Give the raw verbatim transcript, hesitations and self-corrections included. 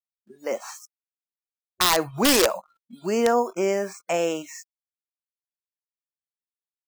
list. I will. Will is a